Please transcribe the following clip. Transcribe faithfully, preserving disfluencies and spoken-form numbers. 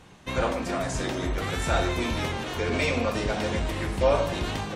però continuano ad essere quelli più apprezzati, quindi per me uno dei cambiamenti più forti